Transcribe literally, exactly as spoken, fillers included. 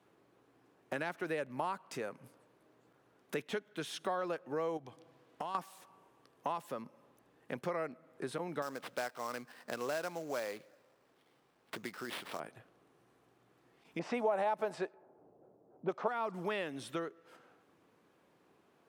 And after they had mocked him, they took the scarlet robe off, off him and put on his own garments back on him and led him away to be crucified. You see what happens? The crowd wins. The,